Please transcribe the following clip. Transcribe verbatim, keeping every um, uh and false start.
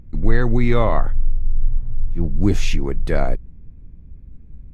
Where we are, you wish you had died.